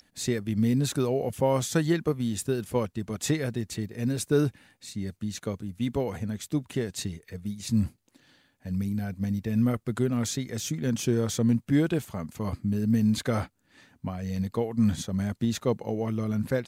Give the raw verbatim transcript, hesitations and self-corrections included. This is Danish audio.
Ser vi mennesket over for os, så hjælper vi i stedet for at deportere det til et andet sted, siger biskop i Viborg Henrik Stubkjær til Avisen. Han mener, at man i Danmark begynder at se asylansøgere som en byrde frem for medmennesker. Marianne Gaarden, som er biskop over Lolland-Falster,